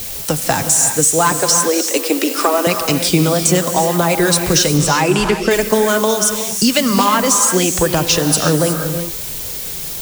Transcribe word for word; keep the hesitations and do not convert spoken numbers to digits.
Effects. This lack of sleep, it can be chronic and cumulative. All-nighters push anxiety to critical levels. Even modest sleep reductions are linked